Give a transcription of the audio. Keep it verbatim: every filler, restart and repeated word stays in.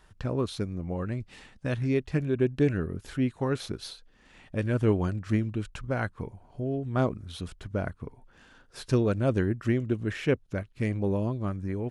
tell us in the morning that he attended a dinner of three courses. Another one dreamed of tobacco, whole mountains of tobacco. Still another dreamed of a ship that came along on the